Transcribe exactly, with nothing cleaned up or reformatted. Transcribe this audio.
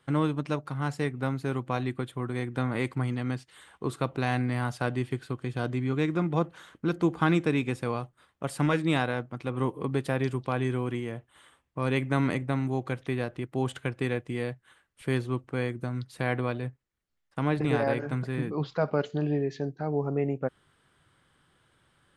मनोज मतलब कहाँ से एकदम से रूपाली को छोड़ के एकदम एक महीने में उसका प्लान, यहाँ शादी फिक्स होके शादी भी हो गई, एकदम बहुत मतलब तूफानी तरीके से हुआ। और समझ नहीं आ रहा है, मतलब रो, बेचारी रूपाली रो रही है और एकदम एकदम वो करती जाती है, पोस्ट करती रहती है फेसबुक पे एकदम सैड वाले। समझ नहीं अरे आ रहा है यार, एकदम से। उसका पर्सनल रिलेशन था, वो हमें नहीं पता।